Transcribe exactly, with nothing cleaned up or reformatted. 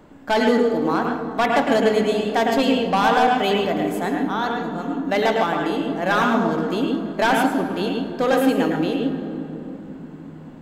கல்லூர் குமார், வட்ட பிரதிநிதி தச்சை பாலா பிரேம் கணேசன், ஆறுமுகம், வெள்ளப்பாண்டி, ராமமூர்த்தி, ராசுக்குட்டி, துளசி நம்பி,